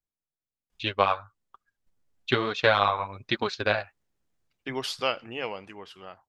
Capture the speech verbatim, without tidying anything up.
机吧，就像帝国时代。帝国时代，你也玩帝国时代？